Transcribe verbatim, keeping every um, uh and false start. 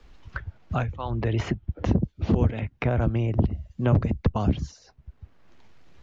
I found the recipe for a caramel nougat bars.